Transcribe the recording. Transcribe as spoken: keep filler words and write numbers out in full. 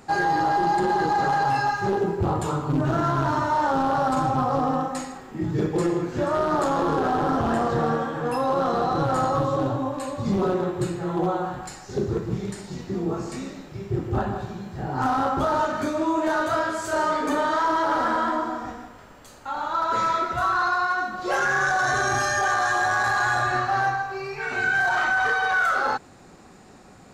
Seperti situasi di depan kita. Apa guna bersama? Apa